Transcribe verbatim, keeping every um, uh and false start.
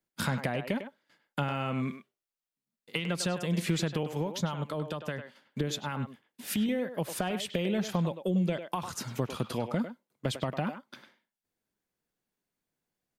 gaan kijken. Um, in datzelfde interview zei Dolph Rocks namelijk ook dat er dus aan vier of vijf spelers van de onder acht wordt getrokken bij Sparta.